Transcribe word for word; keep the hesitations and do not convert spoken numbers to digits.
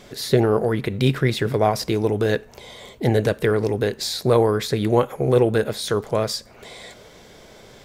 sooner, or you could decrease your velocity a little bit and end up there a little bit slower. So you want a little bit of surplus.